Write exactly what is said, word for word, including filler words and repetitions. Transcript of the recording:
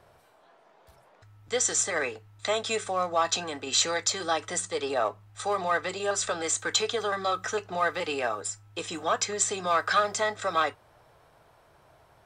This is Siri. Thank you for watching and be sure to like this video. For more videos from this particular mode, click more videos. If you want to see more content from my